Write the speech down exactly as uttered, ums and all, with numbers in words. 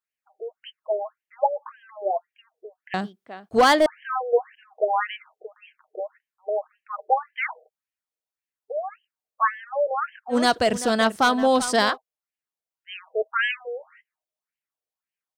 ¿Cuál es? Una persona famosa